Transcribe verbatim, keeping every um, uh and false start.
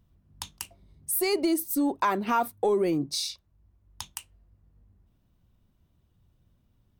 See this two and half orange.